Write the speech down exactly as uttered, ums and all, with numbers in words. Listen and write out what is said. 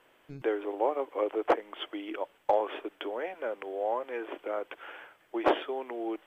there's a lot of other things we also doing, and one is that we soon would